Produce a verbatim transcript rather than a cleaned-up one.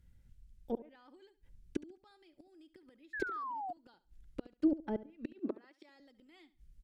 ओए राहुल, तू भावें हून इक वरिष्ठ नागरिक होगा, पर तू अजें भी बड़ा शैल लग्गना ऐ।